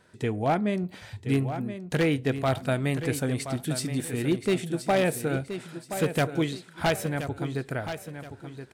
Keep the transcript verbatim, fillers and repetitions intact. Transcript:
de oameni de din oameni, trei departamente trei sau instituții diferite și după aia să, să te apuci, hai să ne apucăm de treabă.